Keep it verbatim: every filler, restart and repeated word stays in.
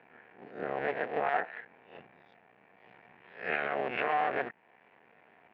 You know, make it black. And I will draw the